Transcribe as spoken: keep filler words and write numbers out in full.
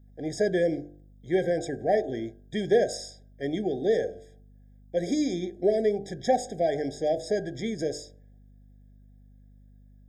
And he said to him, "You have answered rightly. Do this, and you will live." But he, wanting to justify himself, said to Jesus,